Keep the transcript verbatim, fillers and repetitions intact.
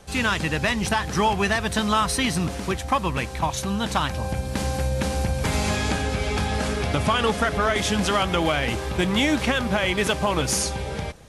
United avenged that draw with Everton last season, which probably cost them the title. The final preparations are underway. The new campaign is upon us.